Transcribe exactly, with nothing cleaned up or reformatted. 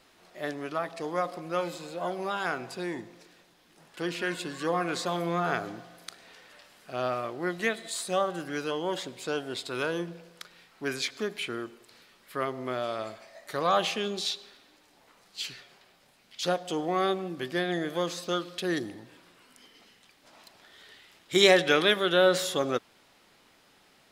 And we'd like to welcome those that's online, too. Appreciate you joining us online. Uh, we'll get started with our worship service today with a scripture from uh, Colossians ch chapter one, beginning with verse thirteen. He has delivered us from the